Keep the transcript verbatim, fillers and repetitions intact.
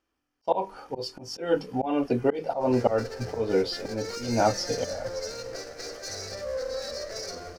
Falk was considered one of the great avant-garde composers in the pre-Nazi era.